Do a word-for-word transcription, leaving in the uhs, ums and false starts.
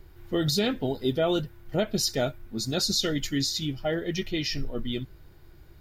For example, a valid "prepiska" was necessary to receive higher education or be employed.